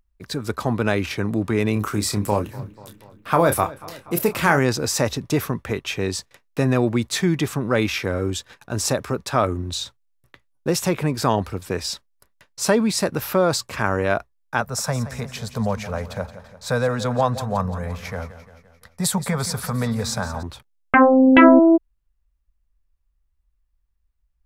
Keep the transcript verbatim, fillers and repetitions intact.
of the combination will be an increase in volume. However, if the carriers are set at different pitches, then there will be two different ratios and separate tones. Let's take an example of this. Say we set the first carrier at the same pitch as the modulator, so there is a one-to-one ratio. This will give us a familiar sound.